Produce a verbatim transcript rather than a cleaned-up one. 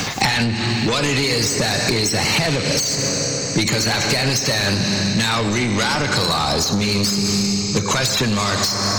and what it is that is ahead of us, because Afghanistan, now re-radicalized, means the question marks